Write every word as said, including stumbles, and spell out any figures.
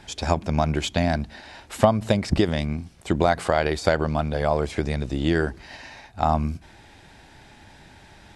to help them understand from Thanksgiving through Black Friday, Cyber Monday, all the way through the end of the year. Um,